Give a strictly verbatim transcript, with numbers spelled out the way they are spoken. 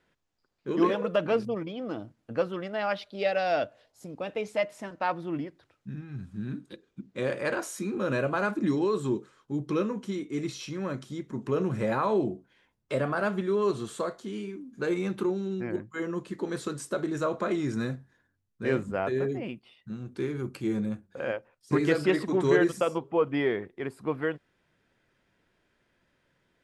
Eu, eu lembro, lembro da gasolina. A gasolina eu acho que era cinquenta e sete centavos o litro. Uhum. É- Era assim, mano, era maravilhoso. O plano que eles tinham aqui pro plano real era maravilhoso, só que daí entrou um É, governo que começou a destabilizar o país, né? Daí não teve, exatamente. não teve o quê, né? É, Seis porque se esse governo está agricultores. no poder, esse governo